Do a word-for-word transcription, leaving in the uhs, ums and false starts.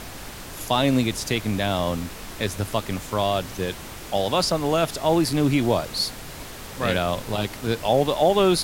finally gets taken down as the fucking fraud that all of us on the left always knew he was. Right. You know, like the, all the all those